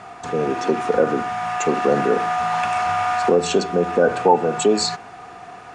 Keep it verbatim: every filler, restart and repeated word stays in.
and it would take forever to render. So let's just make that twelve inches.